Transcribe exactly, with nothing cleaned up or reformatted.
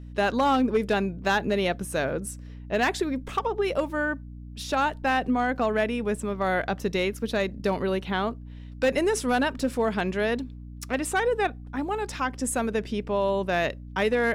that long, that we've done that many episodes. And actually, we probably overshot that mark already with some of our up-to-dates, which I don't really count. But in this run-up to four hundred, I decided that I want to talk to some of the people that either